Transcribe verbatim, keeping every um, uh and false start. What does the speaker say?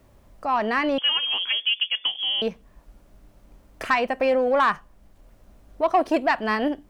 ก่อนหน้านี้ใครจะไปรู้ล่ะว่าเขาคิดแบบนั้น